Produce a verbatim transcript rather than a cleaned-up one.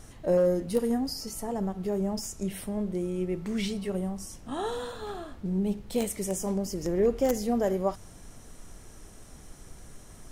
Euh, Duriance, c'est ça, la marque Duriance. Ils font des bougies Duriance. Oh, mais qu'est-ce que ça sent bon. Si vous avez l'occasion d'aller voir